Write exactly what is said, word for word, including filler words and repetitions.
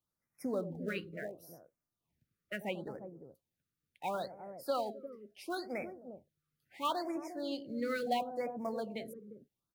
to a great nurse. That's how you do it. All right. So treatment. How do we treat neuroleptic malignancy?